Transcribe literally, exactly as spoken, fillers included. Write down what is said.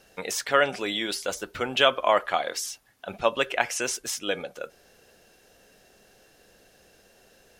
is currently used as the Punjab Archives, and public access is limited.